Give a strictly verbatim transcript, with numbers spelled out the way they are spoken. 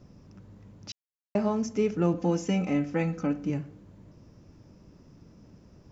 Chia Kiah Hong Steve Lau Poo Seng and Frank Cloutier